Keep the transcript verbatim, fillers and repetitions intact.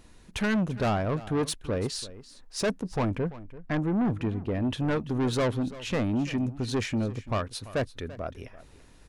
turned the dial to its place, set the pointer, and removed it again to note the resultant change in the position of the parts affected by the action.